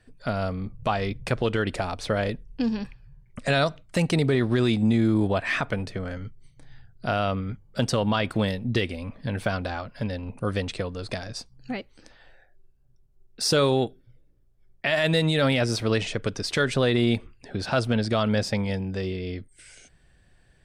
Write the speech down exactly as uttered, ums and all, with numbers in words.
um, by a couple of dirty cops, right? Mm-hmm. And I don't think anybody really knew what happened to him um, until Mike went digging and found out, and then Revenge killed those guys. Right. So, and then, you know, he has this relationship with this church lady whose husband has gone missing in the